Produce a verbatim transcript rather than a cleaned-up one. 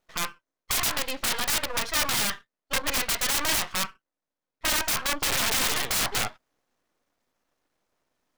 ครับถ้าทำในดีฟันแล้วได้เป็นวอเชอร์มาลงทะเบียนไปจะได้เมื่อไหร่ครับโทรศัพท์ลงทะเบียนได้ครับ